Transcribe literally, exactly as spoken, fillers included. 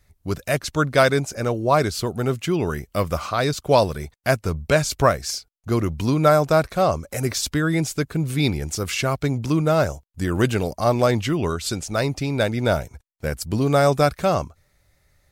With expert guidance and a wide assortment of jewelry of the highest quality at the best price. Go to Blue Nile dot com and experience the convenience of shopping Blue Nile, the original online jeweler since nineteen ninety-nine. That's Blue Nile dot com.